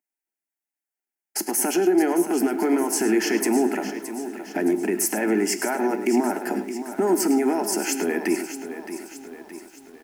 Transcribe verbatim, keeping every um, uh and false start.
С пассажирами он познакомился лишь этим утром. Они представились Карло и Марком, но он сомневался, что это их